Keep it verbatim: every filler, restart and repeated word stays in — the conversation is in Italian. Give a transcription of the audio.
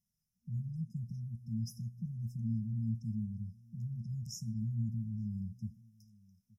Veramente introdotta una struttura di forma anteriore, giunta anche se non irregolarmente.